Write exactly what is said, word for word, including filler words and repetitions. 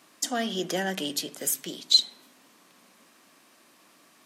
That's why he delegated the speech.